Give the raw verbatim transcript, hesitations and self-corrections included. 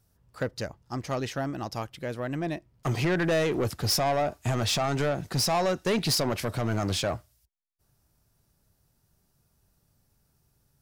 crypto. I'm Charlie Shrem, and I'll talk to you guys right in a minute. I'm here today with Kosala Hemachandra. Kosala, thank you so much for coming on the show.